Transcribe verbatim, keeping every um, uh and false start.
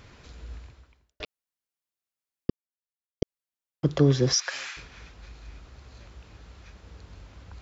Кутузовская.